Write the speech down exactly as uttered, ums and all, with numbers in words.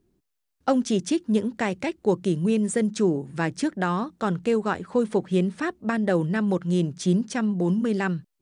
Ông chỉ trích những cải cách của kỷ nguyên dân chủ và trước đó còn kêu gọi khôi phục hiến pháp ban đầu năm một nghìn chín trăm bốn mươi lăm.